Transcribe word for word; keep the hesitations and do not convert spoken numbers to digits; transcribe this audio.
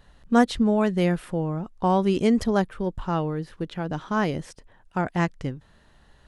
Much more, therefore, all the intellectual powers which are the highest are active.